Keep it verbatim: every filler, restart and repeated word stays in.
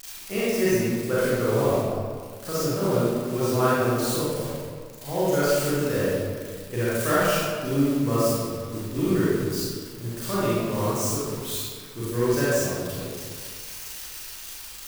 Aunt Izzy left her go home. Cousin Helen was lying on the sofa, all dressed for the day, in a fresh blue muslin with blue ribbons and tiny blonde slippers with rosettes on them.